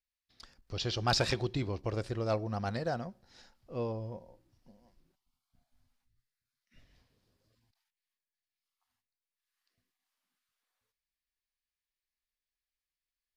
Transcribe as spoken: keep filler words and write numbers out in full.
pues eso, más ejecutivos, por decirlo de alguna manera, ¿no? O-